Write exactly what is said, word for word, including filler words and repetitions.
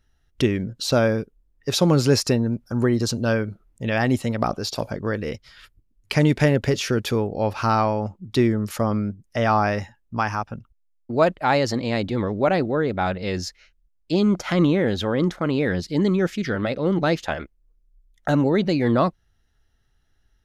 doom. So if someone's listening and really doesn't know, you know, anything about this topic really, can you paint a picture at all of how doom from A I might happen? What I, as an A I doomer, what I worry about is in ten years or in twenty years, in the near future, in my own lifetime, I'm worried that you're not